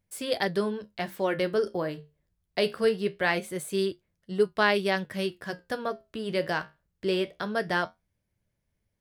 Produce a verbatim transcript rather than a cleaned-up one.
ꯁꯤ ꯑꯗꯨꯝ ꯑꯦꯐꯣꯔꯗꯦꯕꯜ ꯑꯣꯏ, ꯑꯩꯈꯣꯏꯒꯤ ꯄ꯭ꯔꯥꯏꯁ ꯑꯁꯤ ꯂꯨꯄꯥ ꯌꯥꯡꯈꯩ ꯈꯛꯇꯃꯛ ꯄꯤꯔꯒ ꯄ꯭ꯂꯦꯠ ꯑꯃꯗ